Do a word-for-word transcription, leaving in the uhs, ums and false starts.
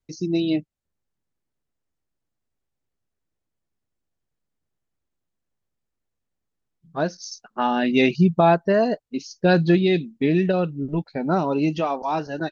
किसी नहीं है। बस हाँ, यही बात है। इसका जो ये बिल्ड और लुक है ना, और ये जो आवाज है ना,